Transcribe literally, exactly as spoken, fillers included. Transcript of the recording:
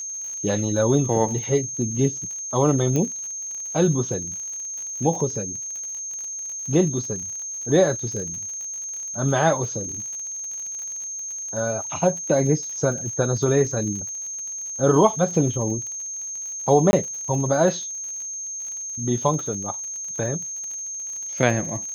يعني لو انت هو لحقت الجسم اول ما يموت، قلبه سليم، مخه سليم، جلده سليم، رئته سليم، امعاءه سليم، آه، حتى اجهزته السن- التناسليه سليمه. الروح بس اللي مش موجود. هو مات، هو ما بقاش بيفانكشن لوحده. فاهم؟ فاهم اه